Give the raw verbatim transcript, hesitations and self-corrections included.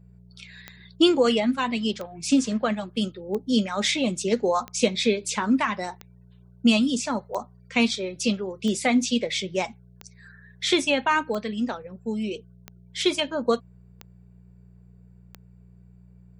英国研发的一种新型冠状病毒疫苗试验结果显示强大的免疫效果，开始进入第三期的试验。世界八国的领导人呼吁世界各国